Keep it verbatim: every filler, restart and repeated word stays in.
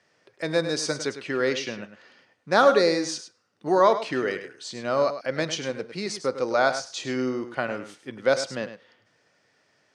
And then this sense of curation. Nowadays, we're all curators, you know. I mentioned in the piece, but the last two kind of investment